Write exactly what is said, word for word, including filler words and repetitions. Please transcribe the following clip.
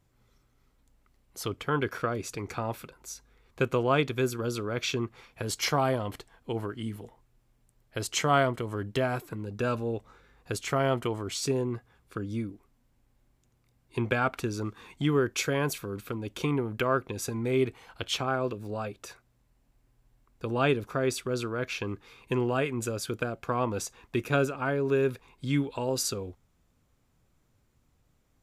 So turn to Christ in confidence that the light of his resurrection has triumphed over evil, has triumphed over death and the devil, has triumphed over sin for you. In baptism, you were transferred from the kingdom of darkness and made a child of light. The light of Christ's resurrection enlightens us with that promise. Because I live, you also